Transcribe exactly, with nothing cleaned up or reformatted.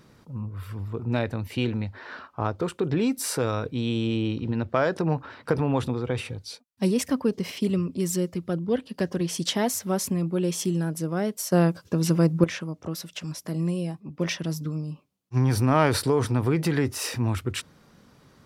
в, на этом фильме, а то, что длится, и именно поэтому к этому можно возвращаться. А есть какой-то фильм из этой подборки, который сейчас вас наиболее сильно отзывается, как-то вызывает больше вопросов, чем остальные, больше раздумий? Не знаю, сложно выделить, может быть,